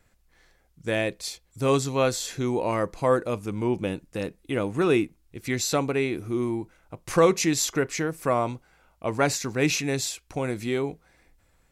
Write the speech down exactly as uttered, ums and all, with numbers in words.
that those of us who are part of the movement that, you know, really, if you're somebody who approaches Scripture from a restorationist point of view,